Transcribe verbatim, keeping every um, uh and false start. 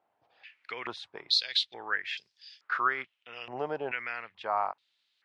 Go to space, exploration, create an unlimited amount of jobs.